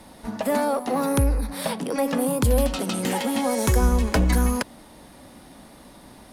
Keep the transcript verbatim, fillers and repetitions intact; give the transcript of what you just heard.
The one you make me drip and you make me wanna come, come.